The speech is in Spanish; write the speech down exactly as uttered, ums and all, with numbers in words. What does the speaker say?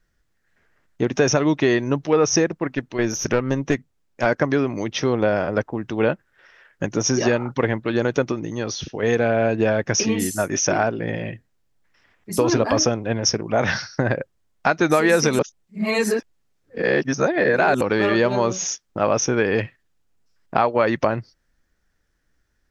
Y ahorita es algo que no puedo hacer porque pues realmente ha cambiado mucho la, la cultura. Entonces ya, Ya, por ejemplo, ya no hay tantos niños fuera, ya casi es, nadie sí, sale, es todos se la verdad. pasan en el celular. Antes no Sí, había sí, celular, es, eh, quizá era, es, claro, claro. sobrevivíamos a base de agua y pan.